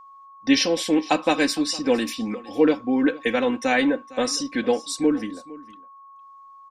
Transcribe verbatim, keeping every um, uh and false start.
Des chansons apparaissent aussi dans les films Rollerball et Valentine ainsi que dans Smallville.